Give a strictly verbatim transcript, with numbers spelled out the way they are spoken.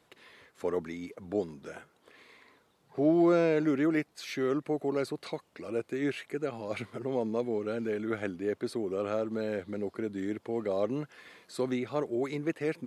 for å bli bonde. Hun lurer jo litt selv på hvordan hun takler dette yrket. Det har mellom annet vært en del uheldige episoder her med, med noen dyr på gården. Så vi har også invitert